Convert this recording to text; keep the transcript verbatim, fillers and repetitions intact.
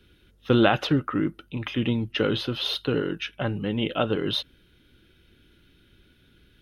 The latter group, including Joseph Sturge and many others,